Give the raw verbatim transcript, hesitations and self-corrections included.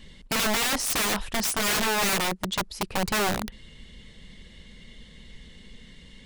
In a more soft, slightly louder, the gypsy continued.